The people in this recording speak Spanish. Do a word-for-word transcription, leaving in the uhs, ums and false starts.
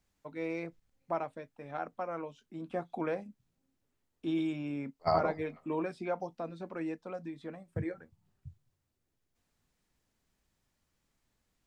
que es para festejar para los hinchas culés y claro, para que el club le siga apostando ese proyecto en las divisiones inferiores.